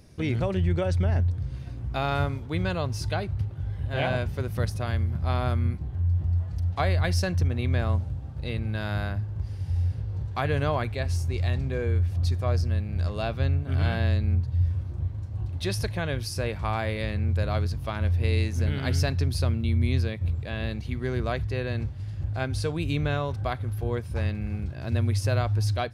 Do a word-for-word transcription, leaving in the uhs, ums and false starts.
Lee, mm-hmm. how did you guys met? Um, we met on Skype uh, yeah. for the first time. Um, I, I sent him an email in, uh, I don't know, I guess the end of two thousand eleven, mm-hmm. and just to kind of say hi and that I was a fan of his, and mm-hmm. I sent him some new music and he really liked it, and um, so we emailed back and forth, and, and then we set up a Skype